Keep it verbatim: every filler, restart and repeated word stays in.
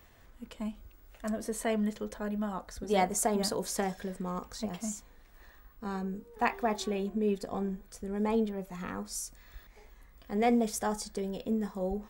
Okay. And it was the same little tiny marks, was yeah, it? Yeah, the same yeah. sort of circle of marks, yes. Okay. Um, that gradually moved on to the remainder of the house. And then they've started doing it in the hall.